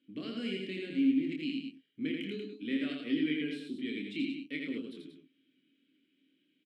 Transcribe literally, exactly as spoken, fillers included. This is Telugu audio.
బాగా ఎత్తైన దీని మీదకి మెట్లు లేదా ఎలివేటర్స్ ఉపయోగించి ఎక్కవచ్చు.